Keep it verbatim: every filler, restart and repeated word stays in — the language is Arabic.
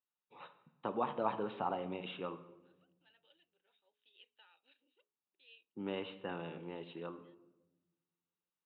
طب واحدة واحدة بس عليا، ماشي يلا. خلاص، ما انا بقولك بالراحه اهو، في ايه الصعب؟ في ايه؟ ماشي تمام، ماشي يلا.